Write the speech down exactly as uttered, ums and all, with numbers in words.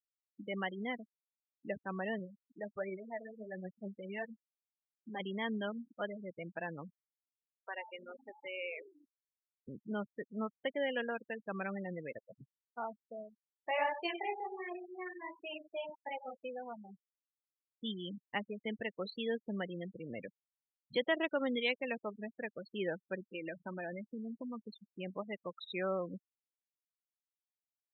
De marinar. Los camarones los podéis dejar desde la noche anterior, marinando o desde temprano, para que no se te no se, no te quede el olor del camarón en la nevera. Okay. Pero siempre se marinan así estén precocidos o no. Sí, así estén precocidos se marinan primero. Yo te recomendaría que los compres precocidos, porque los camarones tienen como que sus tiempos de cocción